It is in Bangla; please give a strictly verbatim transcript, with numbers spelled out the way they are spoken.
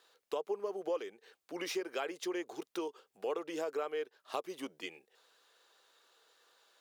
তপনবাবু বলেন, পুলিশের গাড়ি চড়ে ঘুরত বড়ডিহা গ্রামের হাফিজ উদ্দিন।